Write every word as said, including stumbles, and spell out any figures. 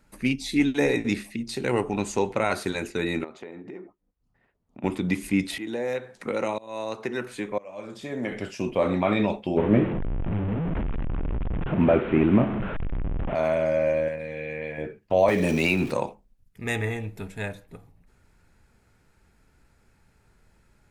Difficile, difficile, qualcuno sopra Silenzio degli Innocenti. Molto difficile, però thriller psicologici mi è piaciuto Animali Notturni, un bel film. Eh, poi Memento. Memento, certo.